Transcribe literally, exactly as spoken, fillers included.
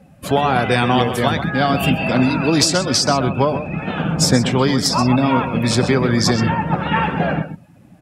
flyer down yeah, either flank. Yeah, I think, and he, well, he certainly started well centrally. He's, you know, of his abilities in